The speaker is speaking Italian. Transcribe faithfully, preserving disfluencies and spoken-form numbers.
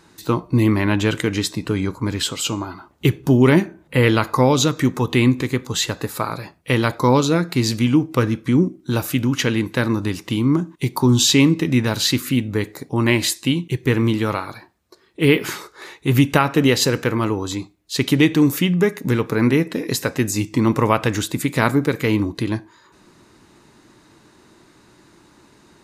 nei manager che ho gestito io come risorsa umana. Eppure è la cosa più potente che possiate fare, è la cosa che sviluppa di più la fiducia all'interno del team e consente di darsi feedback onesti e per migliorare. E evitate di essere permalosi. Se chiedete un feedback ve lo prendete e state zitti, non provate a giustificarvi perché è inutile.